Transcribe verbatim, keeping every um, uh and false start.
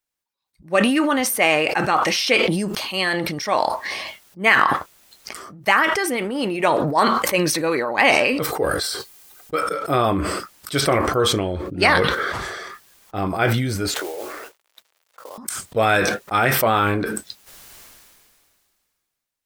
What do you want to say about the shit you can control? Now, that doesn't mean you don't want things to go your way. Of course. But um, just on a personal note, yeah. um, I've used this tool. Cool. But I find